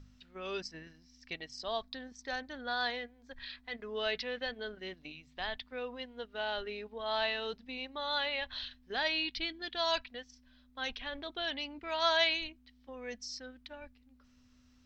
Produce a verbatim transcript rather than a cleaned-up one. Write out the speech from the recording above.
Roses' skin is soft as dandelions, and whiter than the lilies that grow in the valley wild. Be my light in the darkness, my candle burning bright, for it's so dark and cold.